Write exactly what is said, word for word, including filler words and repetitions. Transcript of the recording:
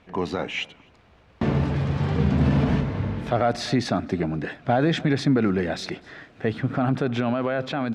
گذشت. فقط سی سانتی دیگه مونده. بعدش میرسیم به لوله اصلی. فکر میکنم تا جمعه باید چمدون